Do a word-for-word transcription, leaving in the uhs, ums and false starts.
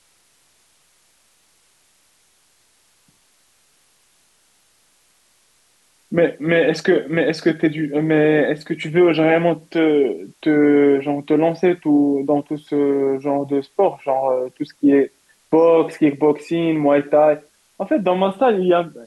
Mais, mais est-ce que, mais est-ce que t'es du, mais est-ce que tu veux vraiment te, te, genre, te lancer tout, dans tout ce genre de sport, genre, euh, tout ce qui est boxe, kickboxing, muay thai. En fait, dans ma salle, il y a,